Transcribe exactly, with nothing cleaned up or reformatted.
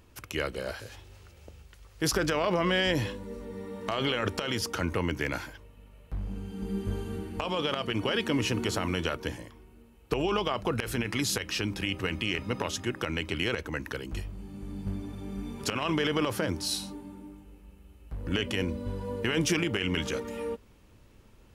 किया गया है। इसका जवाब हमें अगले अड़तालीस घंटों में देना है। अब अगर आप इंक्वायरी कमीशन के सामने जाते हैं तो वो लोग आपको डेफिनेटली सेक्शन तीन सौ अट्ठाईस में प्रोसिक्यूट करने के लिए रेकमेंड करेंगे। It's a non bailable offence, लेकिन इवेंचुअली बेल मिल जाती है।